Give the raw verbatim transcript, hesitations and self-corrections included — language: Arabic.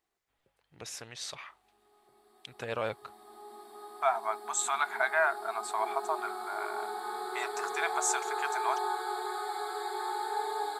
بس مش صح. انت ايه رأيك؟ فاهمك. بص اقول لك حاجه، انا صراحه ال- هي بتختلف بس في فكره ان هو